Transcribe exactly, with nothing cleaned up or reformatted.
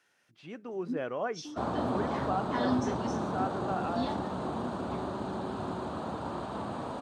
Dido os heróis foi o fato de ter começado a